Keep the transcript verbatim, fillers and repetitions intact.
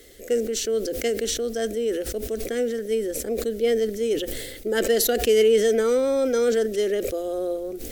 quelque chose, quelque chose à dire. Il faut pourtant que je le dise. Ça me coûte bien de le dire. Je m'aperçois qu'il disent non, non, je le dirai pas.